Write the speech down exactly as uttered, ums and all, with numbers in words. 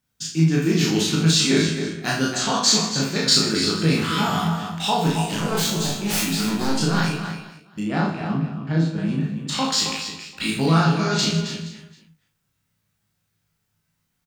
individuals to pursue, and the toxic effects of this have been harm, poverty, and all sorts of issues in the world today. The outcome has been toxic. People are hurting.